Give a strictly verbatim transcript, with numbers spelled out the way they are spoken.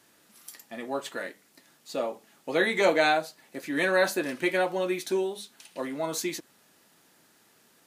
and it works great. So, well, there you go, guys. If you're interested in picking up one of these tools, or you want to see some